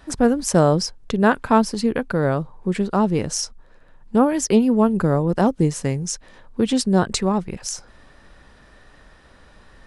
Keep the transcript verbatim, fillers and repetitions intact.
by themselves do not constitute a girl, which is obvious, nor is any one girl without these things, which is not too obvious.